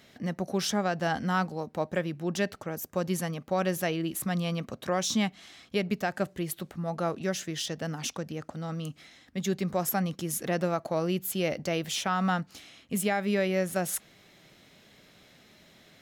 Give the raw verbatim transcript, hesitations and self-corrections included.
Ne pokušava da naglo popravi budžet kroz podizanje poreza ili smanjenje potrošnje, jer bi takav pristup mogao još više da naškodi ekonomiji. Međutim, poslanik iz redova koalicije Dave Shama izjavio je za